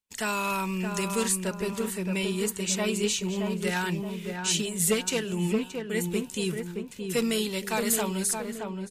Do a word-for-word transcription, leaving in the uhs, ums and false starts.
de vârstă pentru femei este șaizeci și unu de ani și zece luni, respectiv femeile care s-au născut